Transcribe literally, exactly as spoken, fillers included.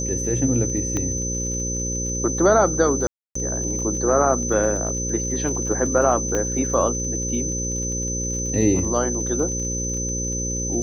بلاي ستيشن ولا بي سي؟ كنت بلعب ده وده، يعني كنت بلعب آه، بلاي ستيشن، كنت بحب العب فيفا التيمت تيم ايه اونلاين وكده.